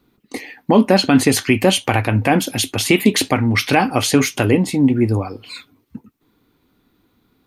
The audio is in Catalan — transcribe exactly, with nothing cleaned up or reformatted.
Moltes van ser escrites per a cantants específics per mostrar els seus talents individuals.